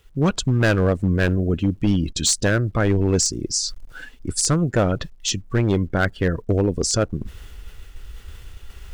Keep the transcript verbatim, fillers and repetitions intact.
What manner of man would you be to stand by Ulysses, if some god should bring him back here all of a sudden?